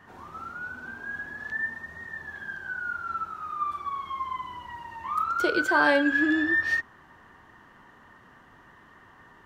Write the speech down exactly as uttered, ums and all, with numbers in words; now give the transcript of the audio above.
Take your time.